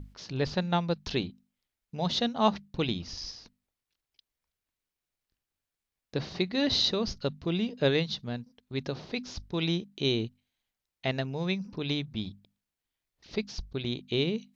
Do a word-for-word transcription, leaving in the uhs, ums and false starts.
Lesson number three. Motion of pulleys. The figure shows a pulley arrangement with a fixed pulley A and a moving pulley B. Fixed pulley A,